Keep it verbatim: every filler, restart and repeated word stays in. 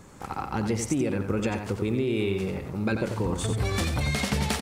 a gestire il progetto, quindi un bel percorso.